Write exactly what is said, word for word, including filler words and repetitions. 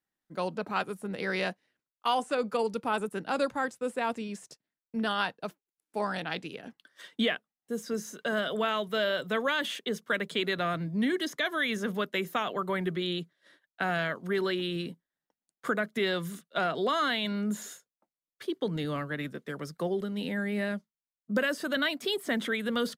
gold deposits in the area. Also, gold deposits in other parts of the Southeast, not a foreign idea. Yeah. This was, uh, while the, the rush is predicated on new discoveries of what they thought were going to be uh, really productive uh, lines, people knew already that there was gold in the area. But as for the nineteenth century, the most